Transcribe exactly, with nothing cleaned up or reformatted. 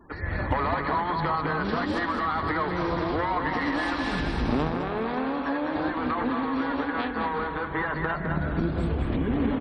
Well, like Coleman's gone there, the taxi, we're going to have to go walking again. And there was no problem there, but there was no P S F.